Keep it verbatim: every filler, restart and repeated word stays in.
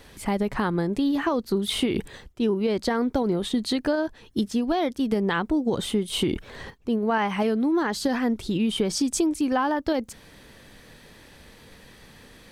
塞德卡门第一号组曲、第五乐章斗牛士之歌以及威尔第的拿布果序曲。另外还有努马社和体育学系竞技啦啦队。